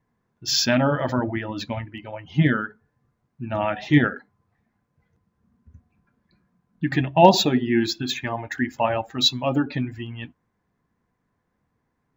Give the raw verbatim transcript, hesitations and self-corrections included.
The center of our wheel is going to be going here, not here. You can also use this geometry file for some other convenient